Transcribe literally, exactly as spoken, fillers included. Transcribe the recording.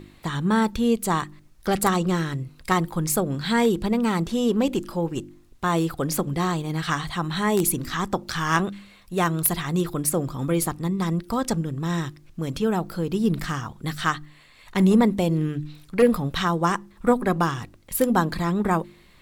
สามารถที่จะกระจายงานการขนส่งให้พนักงานที่ไม่ติดโควิดไปขนส่งได้นะคะทำให้สินค้าตกค้างยังสถานีขนส่งของบริษัทนั้นๆก็จำนวนมากเหมือนที่เราเคยได้ยินข่าวนะคะอันนี้มันเป็นเรื่องของภาวะโรคระบาดซึ่งบางครั้งเรา